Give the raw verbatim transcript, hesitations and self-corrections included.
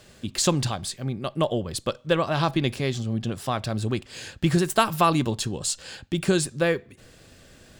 week. Sometimes, I mean, not, not always, but there, are, there have been occasions when we've done it five times a week because it's that valuable to us. Because they,